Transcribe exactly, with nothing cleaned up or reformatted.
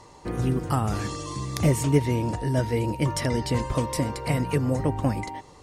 You are as living, loving, intelligent, potent, and immortal point